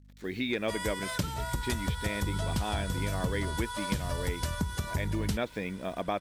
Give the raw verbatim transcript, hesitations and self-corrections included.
for he and other governors to continue standing behind the N R A or with the N R A and doing nothing uh, about